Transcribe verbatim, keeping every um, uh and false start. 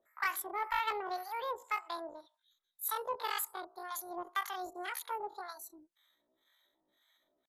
Qualsevol programari lliure ens pot vendre, sempre que respectin les llibertats originals que el defineixen.